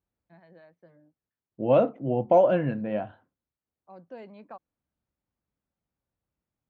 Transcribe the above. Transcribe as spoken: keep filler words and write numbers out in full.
还是 S N？我我包 N 人的呀。哦，对你搞。